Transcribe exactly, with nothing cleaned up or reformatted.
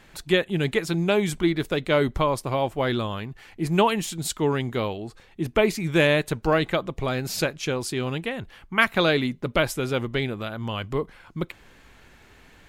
get you know gets a nosebleed if they go past the halfway line, is not interested in scoring goals, is basically there to break up the play and set Chelsea on again. Makelele, the best there's ever been at that in my book. Mac-